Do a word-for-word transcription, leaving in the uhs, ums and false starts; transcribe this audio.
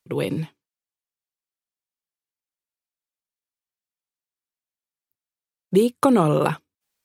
Win. Viikko nolla.